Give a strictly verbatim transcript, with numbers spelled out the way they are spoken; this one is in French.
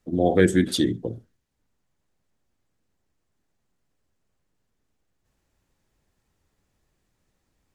mon rêve ultime, quoi.